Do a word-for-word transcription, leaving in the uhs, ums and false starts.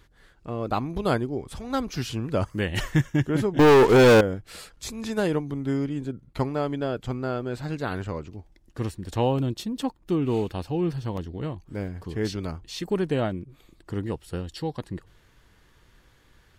어, 남부는 아니고 성남 출신입니다. 네. 그래서 뭐, 예. 친지나 이런 분들이 이제 경남이나 전남에 살지 않으셔가지고. 그렇습니다. 저는 친척들도 다 서울 사셔가지고요. 네. 그 제주나. 시, 시골에 대한 그런 게 없어요. 추억 같은 게.